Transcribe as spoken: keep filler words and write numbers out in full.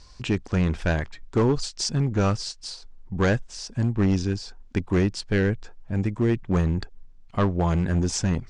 Magically, in fact, ghosts and gusts, breaths and breezes, the Great Spirit and the Great Wind are one and the same.